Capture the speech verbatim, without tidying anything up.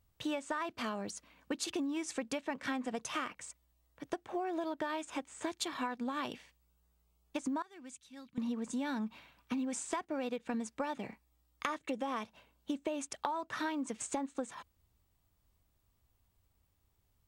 P S I powers, which he can use for different kinds of attacks. But the poor little guy's had such a hard life. His mother was killed when he was young, and he was separated from his brother. After that, he faced all kinds of senseless